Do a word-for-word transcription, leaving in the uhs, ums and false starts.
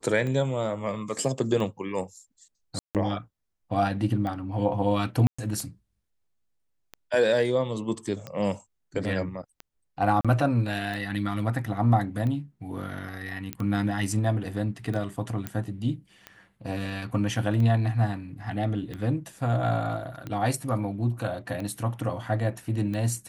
ترينجا ما, ما بتلخبط بينهم كلهم هو صراحة. هو هديك المعلومة، هو هو توماس اديسون. أي- ايوه مظبوط كده اه. كده جامد. جمعت. انا عامة آه، يعني معلوماتك العامة عجباني، ويعني كنا عايزين نعمل ايفنت كده الفترة اللي فاتت دي. آه، كنا شغالين يعني ان احنا هن- هنعمل ايفنت، فلو عايز تبقى موجود ك كانستراكتور او حاجة تفيد الناس،